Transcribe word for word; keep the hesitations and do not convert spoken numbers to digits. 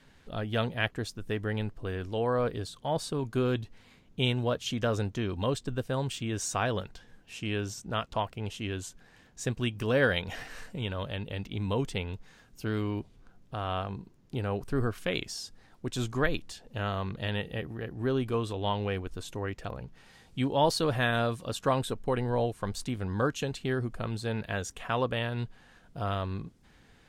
A young actress that they bring in to play Laura is also good in what she doesn't do. Most of the film, she is silent. She is not talking. She is simply glaring, you know, and, and emoting through, um, you know, through her face, which is great. Um, and it, it, it really goes a long way with the storytelling. You also have a strong supporting role from Stephen Merchant here, who comes in as Caliban. Um,